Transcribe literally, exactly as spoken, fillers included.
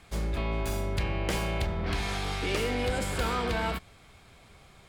In your song of